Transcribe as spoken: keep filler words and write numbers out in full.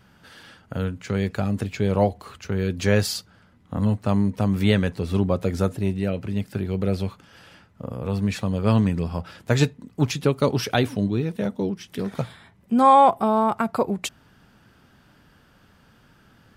čo je country, čo je rock, čo je jazz. Áno, tam, tam vieme to zhruba tak zatriediť, ale pri niektorých obrazoch rozmýšľame veľmi dlho. Takže učiteľka už aj funguje ako učiteľka? No, uh, ako učiteľka.